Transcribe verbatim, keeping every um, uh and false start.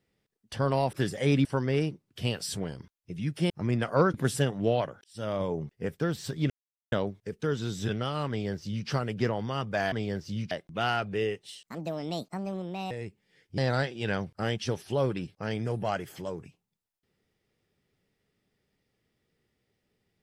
turn off this eighty for me, can't swim. If you can't, I mean, the earth percent water. So if there's, you know, if there's a tsunami and you trying to get on my back, and you like, bye, bitch. I'm doing me. I'm doing me. Hey, man, I, you know, I ain't your floaty. I ain't nobody floaty.